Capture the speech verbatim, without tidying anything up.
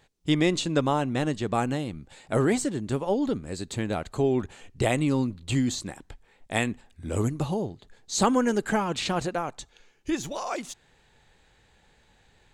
He mentioned the mine manager by name, a resident of Oldham, as it turned out, called Daniel Dewsnap. And lo and behold, someone in the crowd shouted out, "His wife!"